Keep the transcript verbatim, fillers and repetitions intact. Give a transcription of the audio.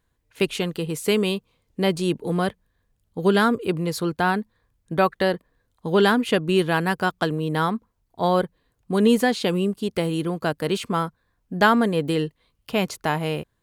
Fiction کے حصے میں نجیب عمر، غلام ابن سلطان، ڈاکٹر غلام شبیر رانا کا قلمی نام اور منیزہ شمیم کی تحریروں کا کرشمہ دامنِ دل کھینچتا ہے ۔